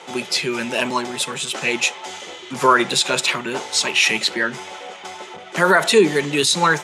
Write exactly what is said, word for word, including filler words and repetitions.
week two in the M L A resources page. We've already discussed how to cite Shakespeare. Paragraph two, you're going to do a similar